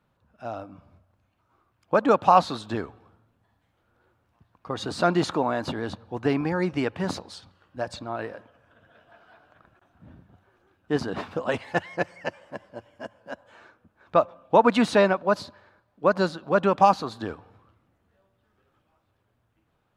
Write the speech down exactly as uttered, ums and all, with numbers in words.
Um, what do apostles do? Of course, the Sunday school answer is, well, they marry the epistles. That's not it. Is it? But what would you say? What's what does what do apostles do?